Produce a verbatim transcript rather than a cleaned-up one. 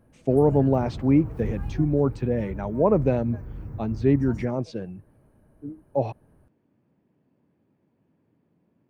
four of them last week. They had two more today. Now, one of them on Xavier Johnson, oh,